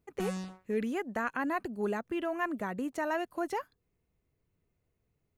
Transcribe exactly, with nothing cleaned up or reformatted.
ᱛᱮ ᱦᱟᱹᱲᱭᱟᱹᱨ ᱫᱟᱜ ᱟᱱᱟᱴ ᱜᱳᱞᱟᱯᱤ ᱨᱚᱝᱟᱱ ᱜᱟᱹᱰᱤ ᱪᱟᱞᱟᱣᱮ ᱠᱷᱚᱡᱟ ?